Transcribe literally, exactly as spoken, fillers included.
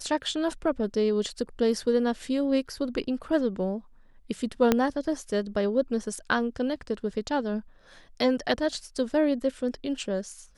Destruction of property which took place within a few weeks would be incredible if it were not attested by witnesses unconnected with each other and attached to very different interests.